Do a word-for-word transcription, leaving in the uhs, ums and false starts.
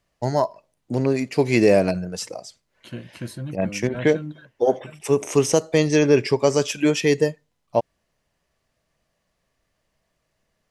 Ama bunu çok iyi değerlendirmesi lazım. Ke- kesinlikle Yani öyle. Ya çünkü şimdi o fı- fırsat pencereleri çok az açılıyor şeyde.